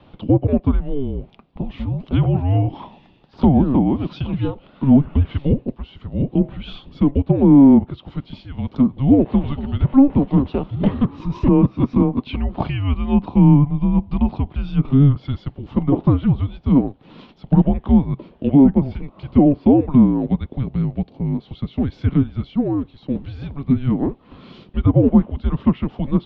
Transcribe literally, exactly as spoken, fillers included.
Trois, comment allez-vous? Bonjour. Et bonjour. Ça va, ça va, merci. Très bien. Oui, il fait beau, en plus il fait beau. En plus, c'est un beau temps, euh, qu'est-ce que vous faites ici? Vous êtes dehors en train de vous occuper des plantes un peu. C'est ça, c'est ça. Tu nous prives de notre, de notre, de notre plaisir. C'est pour faire des partager aux auditeurs. C'est pour la bonne cause. On va passer une petite heure ensemble, on va découvrir ben, votre association et ses réalisations, hein, qui sont visibles d'ailleurs. Hein. Mais d'abord, on va écouter le Flash Info